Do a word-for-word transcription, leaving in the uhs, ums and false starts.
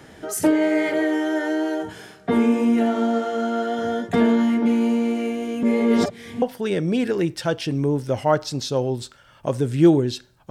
Hopefully immediately touch and move the hearts and souls of the viewers